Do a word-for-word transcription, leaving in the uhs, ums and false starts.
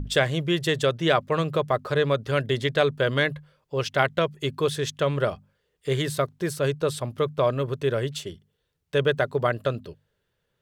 ଚାହିଁବି ଯେ ଯଦି ଆପଣଙ୍କ ପାଖରେ ମଧ୍ୟ ଡିଜିଟାଲ୍ ପେମେଣ୍ଟ୍ ଓ ଷ୍ଟାର୍ଟଅପ୍ ଇକୋସିଷ୍ଟମ୍‌ର ଏହି ଶକ୍ତି ସହିତ ସଂପୃକ୍ତ ଅନୁଭୂତି ରହିଛି, ତେବେ ତାକୁ ବାଣ୍ଟନ୍ତୁ ।